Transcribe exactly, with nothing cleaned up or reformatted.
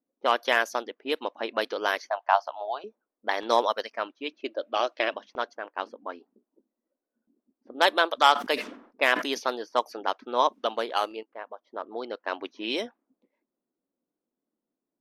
cho cha son để phiếp một hay bay đô la năm cao sáu mối đại nom ở Việt Nam chiếc khi từ đó ca bỏ nó năm cao sáu bảy nay ban bắt đầu cái ca pi son để sọc sản đạp nó đầm bay ở miền ca bỏ nó mũi ở Campuchia